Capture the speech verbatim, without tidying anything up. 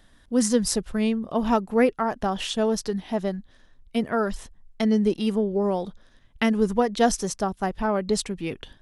Wisdom supreme, O how great art thou showest in heaven, in earth, and in the evil world, and with what justice doth thy power distribute.